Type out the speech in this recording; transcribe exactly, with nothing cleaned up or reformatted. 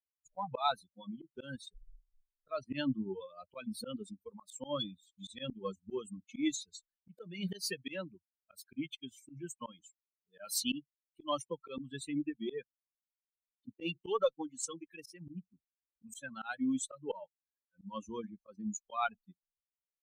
com a base, com a militância, trazendo, atualizando as informações, dizendo as boas notícias e também recebendo as críticas e sugestões. É assim que nós tocamos esse M D B, que tem toda a condição de crescer muito no cenário estadual. Nós hoje fazemos parte